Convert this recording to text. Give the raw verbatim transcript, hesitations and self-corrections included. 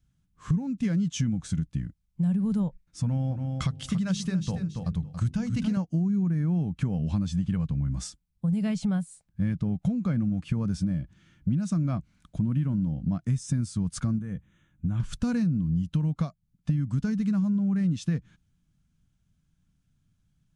フロンティアに注目するっていう。なるほど。その画期的な視点と、あと具体的な応用例を今日はお話しできればと思います。お願いします。えーと、今回の目標はですね、皆さんがこの理論の、まあ、エッセンスをつかんで、ナフタレンのニトロ化っていう具体的な反応を例にして、